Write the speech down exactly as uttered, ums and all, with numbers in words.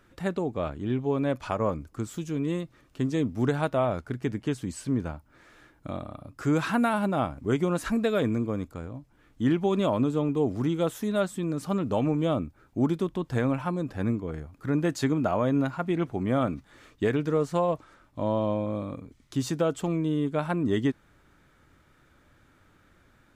태도가, 일본의 발언, 그 수준이 굉장히 무례하다 그렇게 느낄 수 있습니다. 어, 그 하나하나 외교는 상대가 있는 거니까요. 일본이 어느 정도 우리가 수인할 수 있는 선을 넘으면 우리도 또 대응을 하면 되는 거예요. 그런데 지금 나와 있는 합의를 보면 예를 들어서 어, 기시다 총리가 한 얘기